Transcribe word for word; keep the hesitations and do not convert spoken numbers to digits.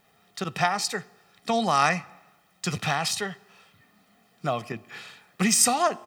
To the pastor. Don't lie. To the pastor. No, I'm kidding. But he saw it.